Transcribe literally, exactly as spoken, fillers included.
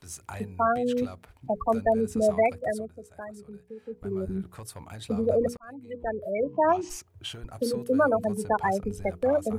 bis ein Beachclub, er kommt dann nicht mehr weg, er muss jetzt rein in die Fotos leben. Kurz vorm Einschlafen. Diese Elefanten sind dann älter, was schön absurd, immer noch an dieser alten Kette und